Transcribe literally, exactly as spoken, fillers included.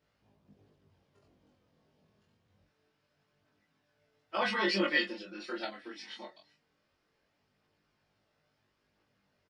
How much were you actually going to pay attention to this first time I first explored?